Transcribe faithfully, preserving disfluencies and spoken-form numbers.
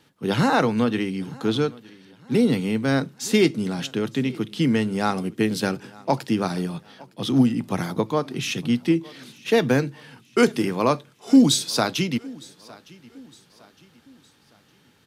hogy a három nagy régió között lényegében szétnyílás történik, hogy ki mennyi állami pénzzel aktiválja az új iparágakat és segíti, és ebben öt év alatt húsz százalék gé dé pé